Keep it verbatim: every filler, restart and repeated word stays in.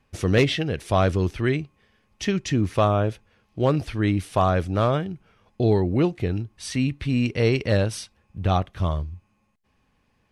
Information at five oh three, two two five, one three five nine or wilkin c p a s dot com.